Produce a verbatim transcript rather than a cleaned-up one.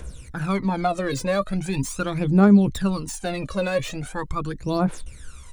I hope my mother is now convinced that I have no more talents than inclination for a public life.